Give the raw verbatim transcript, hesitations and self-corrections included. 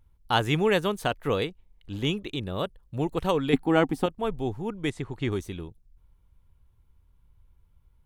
আজি মোৰ এজন ছাত্ৰই লিংকডইনত মোৰ কথা উল্লেখ কৰাৰ পিছত মই বহুত বেছি সুখী হৈছিলোঁ।